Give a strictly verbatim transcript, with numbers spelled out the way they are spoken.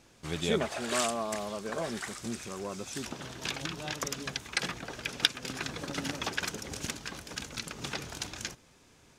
Vediamo. Sì, ma se va la Veronica, quindi se la guarda su.